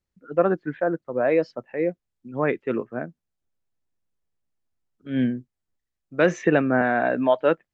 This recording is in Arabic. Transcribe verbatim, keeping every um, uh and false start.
ردة الفعل الطبيعية السطحية إن هو يقتله، فاهم؟ امم بس لما المعطيات